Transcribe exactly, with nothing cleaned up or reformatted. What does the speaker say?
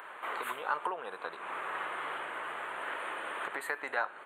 Kayak bunyi angklung ya tadi. Tapi saya tidak